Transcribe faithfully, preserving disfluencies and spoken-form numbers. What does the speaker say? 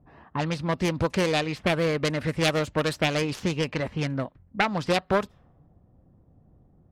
al mismo tiempo que la lista de beneficiados por esta ley sigue creciendo. Vamos ya por